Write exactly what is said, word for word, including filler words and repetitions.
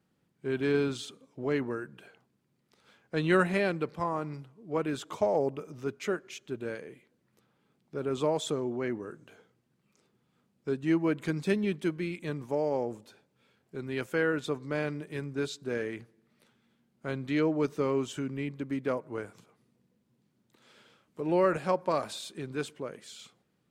it is wayward. And your hand upon what is called the church today, that is also wayward. That you would continue to be involved in the affairs of men in this day and deal with those who need to be dealt with. But Lord, help us in this place